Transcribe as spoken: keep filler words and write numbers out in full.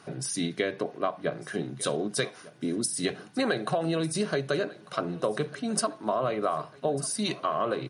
人士嘅獨立人權組織表示啊，呢名抗議女子係第一頻道嘅編輯瑪麗娜·奧斯瓦尼。